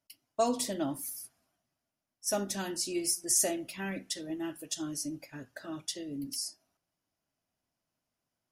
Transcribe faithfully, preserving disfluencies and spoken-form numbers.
Boltinoff sometimes used the same character in advertising ca- cartoons.